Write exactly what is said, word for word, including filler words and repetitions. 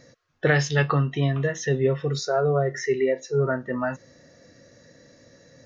Tras la contienda se vio forzado a exiliarse durante más de un año.